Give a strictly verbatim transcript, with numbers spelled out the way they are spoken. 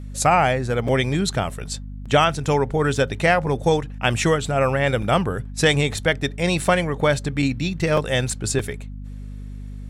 size at a morning news conference. Johnson told reporters at the Capitol, quote, "I'm sure it's not a random number," saying he expected any funding request to be detailed and specific.